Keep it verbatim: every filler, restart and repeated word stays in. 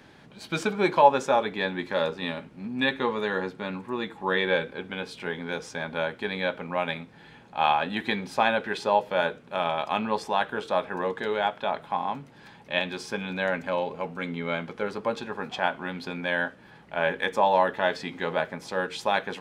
Specifically call this out again because, you know, Nick over there has been really great at administering this and uh, getting it up and running. Uh, you can sign up yourself at uh, unreal slackers dot heroku app dot com and just send it in there and he'll, he'll bring you in. But there's a bunch of different chat rooms in there. Uh, it's all archived, so you can go back and search. Slack is